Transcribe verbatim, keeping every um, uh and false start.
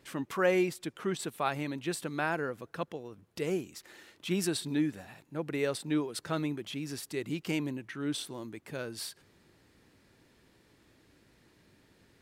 from praise to crucify him in just a matter of a couple of days. Jesus knew that. Nobody else knew it was coming, but Jesus did. He came into Jerusalem because